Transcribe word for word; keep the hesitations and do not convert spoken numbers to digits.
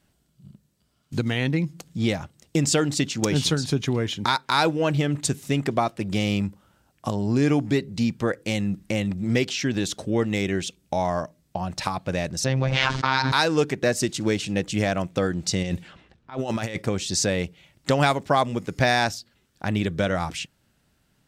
Demanding? Yeah, in certain situations. In certain situations. I, I want him to think about the game a little bit deeper and and make sure that his coordinators are on top of that in the same way. I, I look at that situation that you had on third and ten. I want my head coach to say, don't have a problem with the pass. I need a better option.